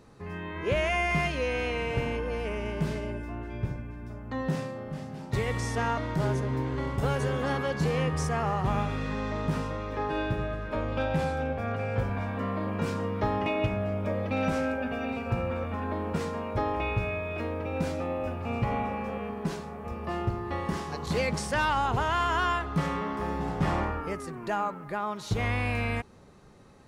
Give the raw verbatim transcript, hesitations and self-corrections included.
Yeah, yeah, yeah. Jigsaw puzzle, puzzle of a jigsaw. Jigsaw, it's a doggone shame.